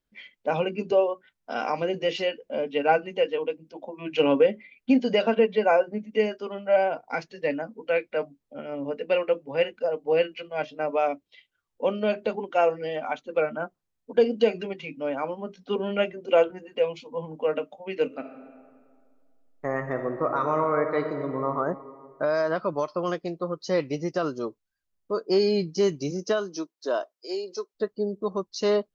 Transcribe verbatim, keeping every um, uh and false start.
তাহলে কিন্তু আ আমাদের দেশের আ যে রাজনীতি আছে ওটা কিন্তু খুবই উজ্জ্বল হবে। কিন্তু দেখা যায় যে রাজনীতিতে তরুণরা আসতে চায় না। ওটা একটা আ হতে পারে ওটা ভয়ের কা ভয়ের জন্য আসে না বা অন্য একটা কোনো কারণে আসতে পারে না। ওটা কিন্তু একদমই ঠিক নয়। আমার মতে তরুণরা কিন্তু রাজনীতিতে অংশগ্রহণ করাটা খুবই দরকার। হ্যাঁ হ্যাঁ বন্ধু, আমারও এটাই কিন্তু মনে হয়। আহ, দেখো বর্তমানে কিন্তু হচ্ছে ডিজিটাল যুগ। তো এই যে ডিজিটাল যুগটা, এই যুগটা কিন্তু হচ্ছে